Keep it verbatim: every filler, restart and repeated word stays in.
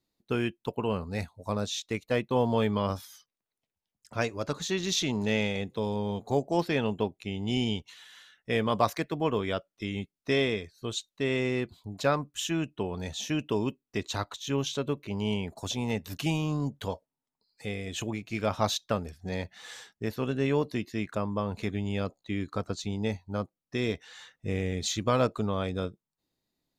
というところをね、お話ししていきたいと思います。はい、私自身ね、えっと、高校生の時に、えーまあ、バスケットボールをやっていて、そして、ジャンプシュートをね、シュートを打って着地をした時に、腰にね、ズキーンと、えー衝撃が走ったんですね。で、それで腰椎椎間板ヘルニアっていう形に、ね、なって、えーしばらくの間、